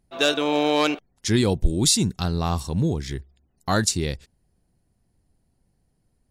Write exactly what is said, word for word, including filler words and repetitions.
只有不信安拉和末日，而且